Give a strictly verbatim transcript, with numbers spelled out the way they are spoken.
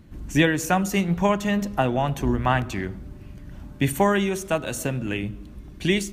There is something important I want to remind you. Before you start assembly, please